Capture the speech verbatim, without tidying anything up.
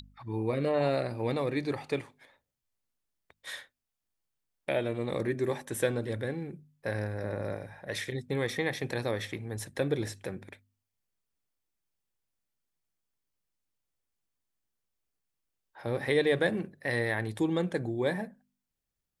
هو انا هو انا اوريدي رحت لهم. فعلا انا اوريدي رحت سنه اليابان، آه ألفين واتنين وعشرين ألفين وتلاتة وعشرين من سبتمبر لسبتمبر. هو- هي اليابان، آه يعني طول ما انت جواها